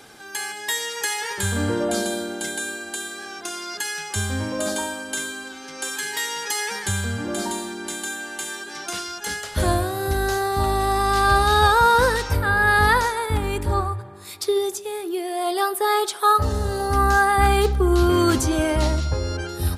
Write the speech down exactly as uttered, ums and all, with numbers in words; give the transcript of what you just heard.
在窗外不见